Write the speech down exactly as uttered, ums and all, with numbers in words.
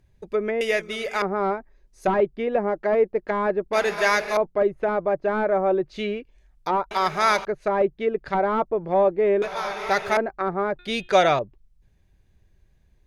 रूपमे यदि अहाँ साइकिल हँकैत काज पर जा कऽ पैसा बचा रहल छी आ अहाँक साइकिल खराप भऽ गेल तखन अहाँ की करब?